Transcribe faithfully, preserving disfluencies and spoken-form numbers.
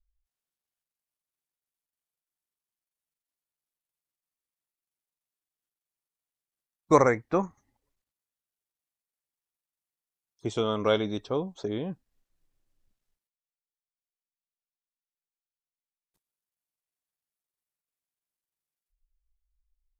Correcto. Hizo un reality show, sí.